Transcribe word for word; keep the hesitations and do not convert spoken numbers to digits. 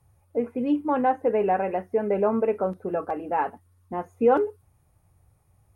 El civismo nace de la relación del hombre con su localidad, nación